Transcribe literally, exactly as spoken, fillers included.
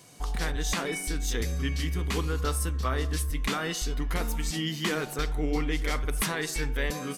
Keine Scheiße, check den Beat und Runde, das sind beides die gleiche. Du kannst mich nie hier als Alkoholiker bezeichnen, wenn du